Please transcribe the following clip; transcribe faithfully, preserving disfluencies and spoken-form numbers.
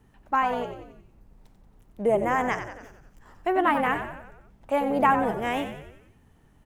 ไปเดือนหน้าน่ะไม่เป็นไรนะแกยังมีดาวเหนือไง